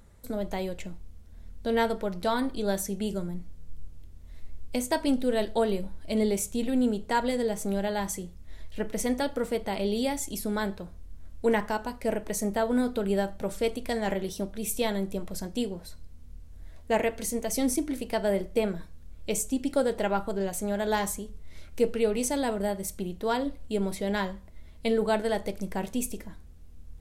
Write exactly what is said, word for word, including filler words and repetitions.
noventa y ocho, donado por Don y Leslie Beagleman. Esta pintura al óleo, en el estilo inimitable de la señora Lacy, representa al profeta Elías y su manto, una capa que representaba una autoridad profética en la religión cristiana en tiempos antiguos. La representación simplificada del tema es típico del trabajo de la señora Lacy, que prioriza la verdad espiritual y emocional en lugar de la técnica artística.